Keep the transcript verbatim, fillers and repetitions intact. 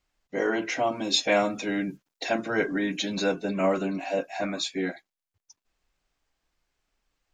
"Veratrum" is found through temperate regions of the northern hemisphere.